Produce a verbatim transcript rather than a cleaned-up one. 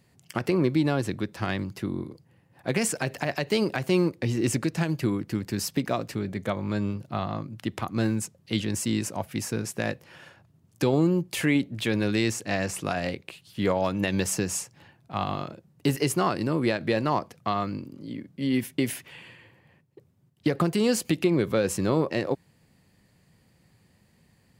I think maybe now is a good time to, I guess I I, I think I think it's a good time to to to speak out to the government um, departments, agencies, officers that don't treat journalists as like your nemesis. Uh, it's it's not, you know, we are we are not. Um, you, if if you continue speaking with us, you know, and